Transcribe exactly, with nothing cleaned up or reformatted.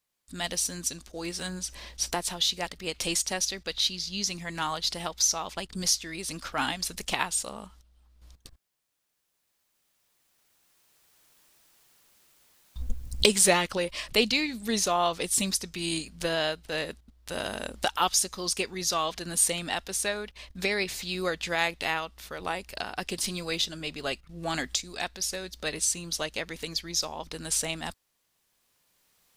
medicines and poisons, so that's how she got to be a taste tester, but she's using her knowledge to help solve like mysteries and crimes at the castle. Exactly. They do resolve, it seems to be the the the the obstacles get resolved in the same episode. Very few are dragged out for like a, a continuation of maybe like one or two episodes, but it seems like everything's resolved in the same episode.